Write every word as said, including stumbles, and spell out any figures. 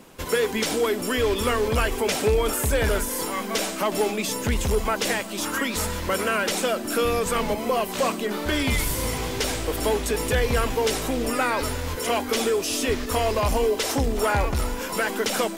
Baby boy real, learn life from born sinners. I roam these streets with my khakis creased, my nine tuck, cuz I'm a motherfucking beast. Before today I'm gon' cool out, talk a little shit, call a whole crew out. Back a couple